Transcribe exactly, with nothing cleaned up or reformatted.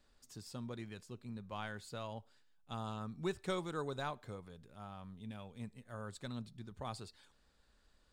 to somebody that's looking to buy or sell um, with COVID or without COVID, um, you know, in, or is going to do the process.